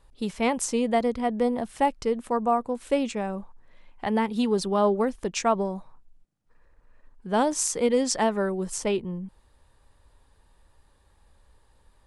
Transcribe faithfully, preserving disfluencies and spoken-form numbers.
He fancied that it had been effected for Barkilphedro, and that he was well worth the trouble. Thus it is ever with Satan.